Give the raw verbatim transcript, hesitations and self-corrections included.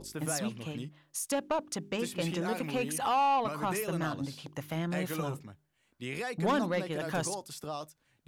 en Sweet Cake step up to bake and deliver cakes all across the mountain to keep the family afloat. One regular customer